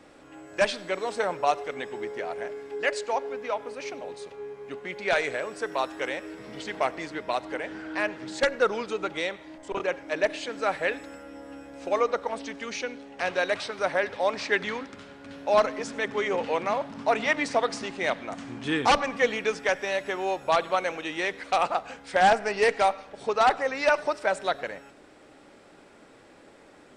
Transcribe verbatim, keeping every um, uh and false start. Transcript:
दहशतगर्दों से हम बात करने को भी तैयार हैं। Let's talk with the opposition also. जो पीटीआई है उनसे बात करें, दूसरी पार्टीज में बात करें, and set the rules of the game so that elections are held, follow the constitution and the elections are held on schedule, और इसमें कोई हो ना हो। और ये भी सबक सीखें अपना। अब इनके लीडर्स कहते हैं कि वो बाजवा ने मुझे ये कहा, फैज ने ये कहा। खुदा के लिए आप खुद फैसला करें।